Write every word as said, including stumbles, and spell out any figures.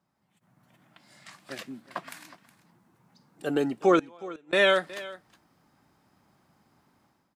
And then you pour, you pour them there.